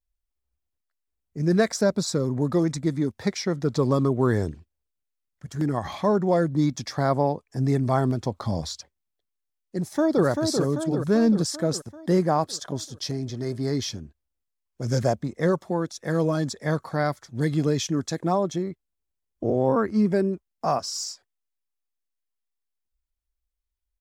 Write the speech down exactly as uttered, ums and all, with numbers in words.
In the next episode, we're going to give you a picture of the dilemma we're in between our hardwired need to travel and the environmental cost. In further episodes, further, further, we'll then further, discuss further, the further, big further, obstacles further. to change in aviation, whether that be airports, airlines, aircraft, regulation, or technology, or even us.